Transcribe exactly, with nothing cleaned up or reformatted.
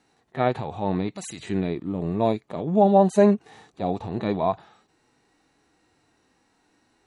街頭巷尾不時傳嚟籠內狗汪汪聲，有統計話